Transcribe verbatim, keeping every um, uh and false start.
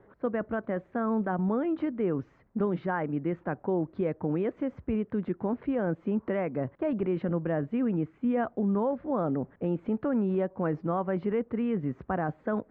Sob a proteção da Mãe de Deus, Dom Jaime destacou que é com esse espírito de confiança e entrega que a Igreja no Brasil inicia o novo ano, em sintonia com as novas diretrizes para a ação